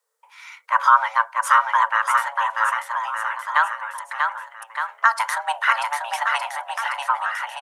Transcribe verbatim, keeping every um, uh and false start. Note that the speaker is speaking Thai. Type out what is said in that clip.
แต่พอเหมือนกับสร้างเปิดมาสเปิดมาสเปิดมาแล้วแล้วนอกจากเครื่องบินพาณิชย์มันมีเครื่องบินเครื่องบินพาณิชย์ของ